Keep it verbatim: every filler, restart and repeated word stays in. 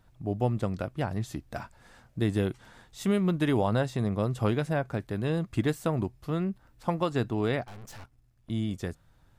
모범 정답이 아닐 수 있다. 근데 이제 시민분들이 원하시는 건 저희가 생각할 때는 비례성 높은 선거제도의 안착이 이제